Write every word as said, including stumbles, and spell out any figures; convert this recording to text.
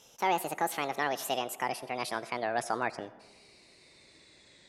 Tarius is a close friend of Norwich City and Scottish international defender Russell Martin.